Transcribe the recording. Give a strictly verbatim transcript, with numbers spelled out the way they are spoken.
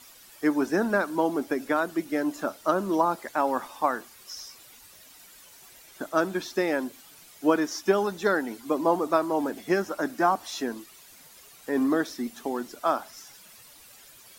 It was in that moment that God began to unlock our hearts, to understand what is still a journey, but moment by moment, his adoption and mercy towards us.